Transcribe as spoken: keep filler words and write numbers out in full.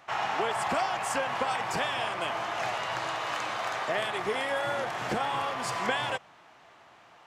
Wisconsin by ten. And here comes Madison.